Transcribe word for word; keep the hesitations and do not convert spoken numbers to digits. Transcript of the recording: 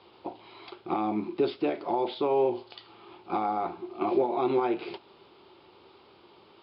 Um, this deck also, uh, uh, well, unlike